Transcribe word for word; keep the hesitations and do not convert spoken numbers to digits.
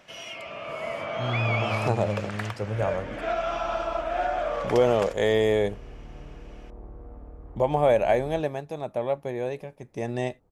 嗯，怎么讲呢？Bueno, eh, vamos a ver, hay un elemento en la tabla periódica que tiene